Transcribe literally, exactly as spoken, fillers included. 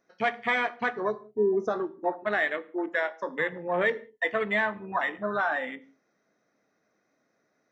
ถ้าถ้าถ้าเกิดว่ากูสรุปงบเมื่อไหร่แล้วกูจะส่งเลยมึงว่าเฮ้ยไอ้เท่านี้มึงไหวเท่าไหร่